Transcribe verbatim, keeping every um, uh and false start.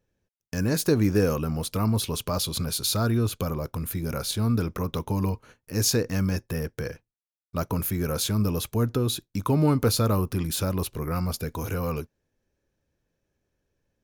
En este video le mostramos los pasos necesarios para la configuración del protocolo S M T P, la configuración de los puertos y cómo empezar a utilizar los programas de correo electrónico.